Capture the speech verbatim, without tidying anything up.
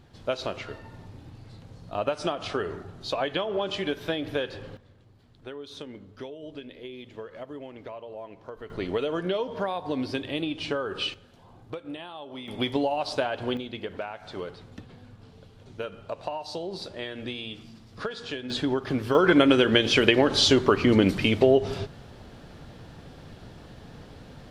That's not true. Uh, that's not true. So I don't want you to think that there was some golden age where everyone got along perfectly, where there were no problems in any church, but now we, we've lost that and we need to get back to it. The apostles and the Christians who were converted under their ministry, they weren't superhuman people.